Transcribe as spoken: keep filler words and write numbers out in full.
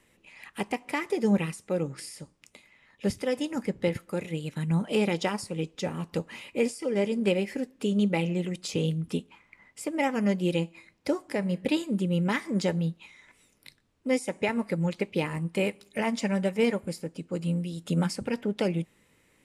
attaccate da un raspo rosso. Lo stradino che percorrevano era già soleggiato e il sole rendeva i fruttini belli lucenti. Sembravano dire: toccami, prendimi, mangiami. Noi sappiamo che molte piante lanciano davvero questo tipo di inviti, ma soprattutto agli uccelli.